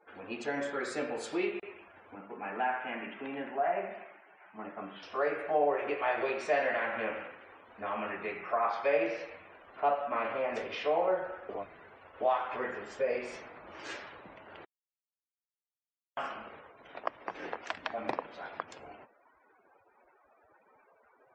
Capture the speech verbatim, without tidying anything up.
When he turns for a simple sweep, I'm going to put my left hand between his legs. I'm going to come straight forward and get my weight centered on him. Now I'm going to dig cross face, cup my hand at his shoulder, walk towards his face. Come inside.